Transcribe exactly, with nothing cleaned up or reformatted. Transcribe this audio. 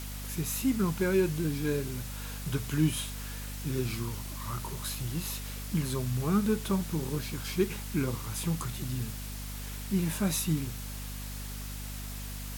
accessibles en période de gel. De plus, les jours raccourcissent, ils ont moins de temps pour rechercher leur ration quotidienne. Il est facile